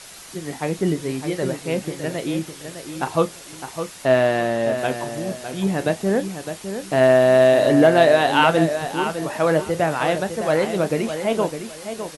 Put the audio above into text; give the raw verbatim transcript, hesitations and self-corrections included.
من الحاجات اللي زي دي انا بخاف ان انا ايه احط احط آه مجهود فيها مثلا آه اللي انا اعمل واحاول اتابع معايا مثلا، ولان ما جاليش حاجه